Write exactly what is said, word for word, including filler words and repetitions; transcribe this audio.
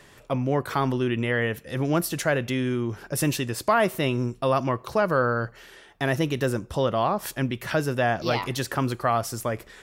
a more convoluted narrative. It wants to try to do essentially the spy thing a lot more clever, and I think it doesn't pull it off. And because of that, like, yeah. it just comes across as like